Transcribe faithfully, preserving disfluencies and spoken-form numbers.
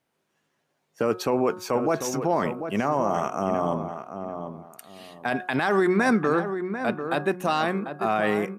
So, so what? So, so what's so the what, point? So what's you know, uh, um, um, and and I remember, and I remember at, at the time, at the time I